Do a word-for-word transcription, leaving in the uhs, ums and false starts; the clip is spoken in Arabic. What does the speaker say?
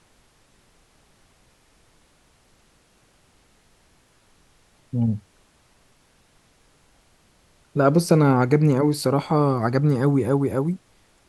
مم. لا بص، انا عجبني قوي الصراحه، عجبني قوي قوي قوي.